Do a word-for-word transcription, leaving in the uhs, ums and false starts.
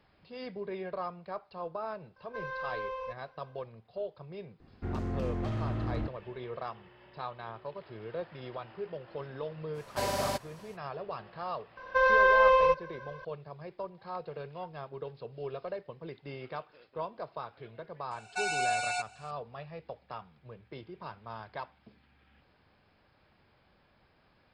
ที่บุรีรัมย์ครับชาวบ้านทเมนชัยนะฮะตำบลโคกขมิ้นอำเภอพระพาชัยจังหวัดบุรีรัมย์ชาวนาเขาก็ถือฤกษ์ดีวันพืชมงคลลงมือไถปรับพื้นที่นาและหว่านข้าวเชื่อว่าเป็นสิริมงคลทำให้ต้นข้าวเจริญงอกงามอุดมสมบูรณ์แล้วก็ได้ผลผลิตดีครับพร้อมกับฝากถึงรัฐบาลช่วยดูแลราคาข้าวไม่ให้ตกต่ำเหมือนปีที่ผ่านมาครับ